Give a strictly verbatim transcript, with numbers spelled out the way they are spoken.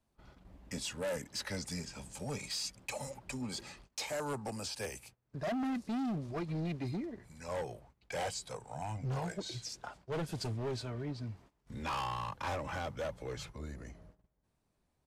It's right. It's because there's a voice. Don't do this. Terrible mistake. That might be what you need to hear. No, that's the wrong no, voice. No, it's not. What if it's a voice of reason? Nah, I don't have that voice, believe me.